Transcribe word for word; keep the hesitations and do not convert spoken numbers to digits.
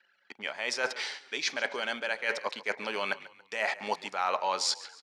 mi a helyzet, de ismerek olyan embereket, akiket nagyon demotivál az,